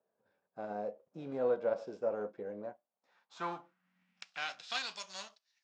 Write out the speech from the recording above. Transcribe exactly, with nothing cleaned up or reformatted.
uh, email addresses that are appearing there. So uh, the final button on it